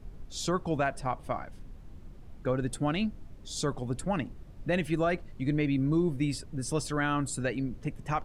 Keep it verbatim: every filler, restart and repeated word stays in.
circle that top five. Go to the twenty, circle the twenty. Then if you like, you can maybe move these this list around so that you take the top